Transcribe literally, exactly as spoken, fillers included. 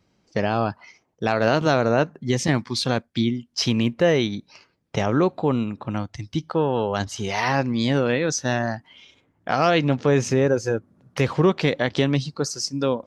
Esperaba. La verdad, la verdad, ya se me puso la piel chinita y te hablo con, con auténtico ansiedad, miedo, ¿eh? O sea, ay, no puede ser. O sea, te juro que aquí en México está haciendo